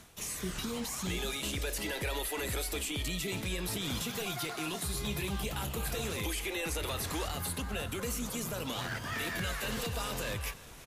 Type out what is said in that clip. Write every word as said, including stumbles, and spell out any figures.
P M C. Nejnovější pecky na gramofonech roztočí D J P M C. Čekají tě i luxusní drinky a koktejly. Puškin jen za dvacku a vstupné do desíti zdarma. Vyp na tento pátek.